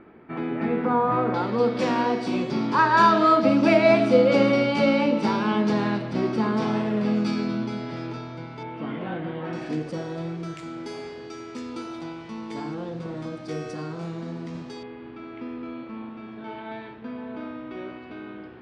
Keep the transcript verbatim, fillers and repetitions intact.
Every fall I will catch you, I will be waiting time after time, time after time, time after time.